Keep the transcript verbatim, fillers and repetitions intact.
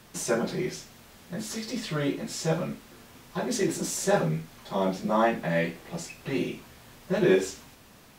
seventies. And sixty-three and seven, I can see this as seven times nine a plus b. That is